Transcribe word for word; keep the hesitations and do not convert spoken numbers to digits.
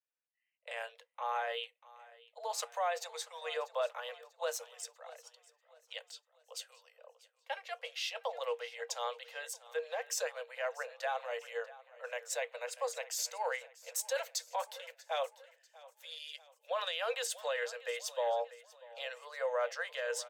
And I, a little surprised it was Julio, but I am pleasantly surprised it was Julio. Kind of jumping ship a little bit here, Tom, because the next segment we got written down right here, or next segment, I suppose next story, instead of talking about the one of the youngest players in baseball, and Julio Rodriguez,